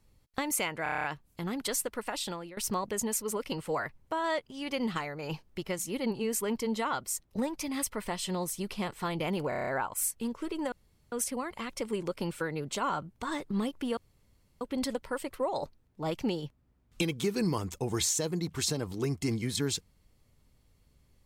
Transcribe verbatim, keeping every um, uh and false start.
I'm Sandra, and I'm just the professional your small business was looking for. But you didn't hire me because you didn't use LinkedIn Jobs. LinkedIn has professionals you can't find anywhere else, including those who aren't actively looking for a new job, but might be open to the perfect role, like me. In a given month, over seventy percent of LinkedIn users